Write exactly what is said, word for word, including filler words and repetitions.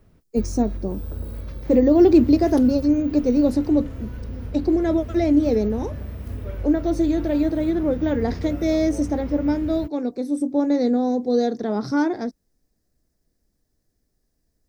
Exacto. Pero luego lo que implica también, que te digo, o sea, es como, es como una bola de nieve, ¿no? Una cosa y otra y otra y otra, porque claro, la gente se estará enfermando con lo que eso supone de no poder trabajar.